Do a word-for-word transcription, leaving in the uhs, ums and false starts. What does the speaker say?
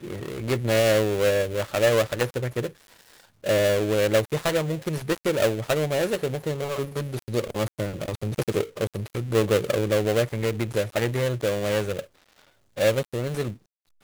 جبنه وحلاوه حاجات شبه كده. آه ولو في حاجه ممكن سبيشال او حاجه مميزه كان ممكن ان هو يجيب صدق مثلا او سندوتش او سندوتش برجر، او لو بابايا كان جايب بيتزا، الحاجات دي هي اللي بتبقى مميزه بقى. آه بس وننزل